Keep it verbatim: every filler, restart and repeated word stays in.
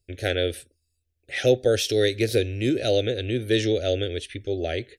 and kind of help our story. It gives a new element, a new visual element, which people like.